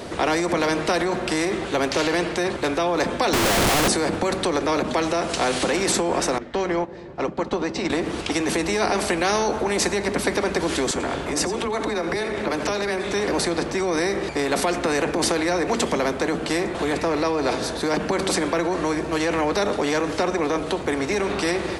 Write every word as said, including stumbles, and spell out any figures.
Han habido parlamentarios que lamentablemente le han dado la espalda a las ciudades puertos, le han dado la espalda a Valparaíso, a San Antonio, a los puertos de Chile, y que en definitiva han frenado una iniciativa que es perfectamente constitucional. Y en segundo lugar, porque también lamentablemente hemos sido testigos de eh, la falta de responsabilidad de muchos parlamentarios que podrían estar al lado de las ciudades puertos, sin embargo no, no llegaron a votar o llegaron tarde, por lo tanto permitieron que